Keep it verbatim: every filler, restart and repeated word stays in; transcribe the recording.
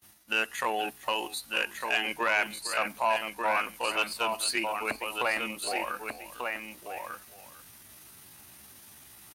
The troll posts the troll and grabs some popcorn for the subsequent flame war.